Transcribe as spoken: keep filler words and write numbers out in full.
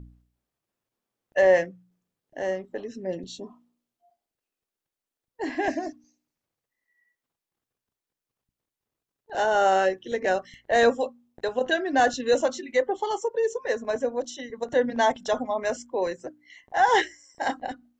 É, é, infelizmente. Ai, que legal. É, eu vou, eu vou terminar de ver, eu só te liguei para falar sobre isso mesmo, mas eu vou te, eu vou terminar aqui de arrumar minhas coisas.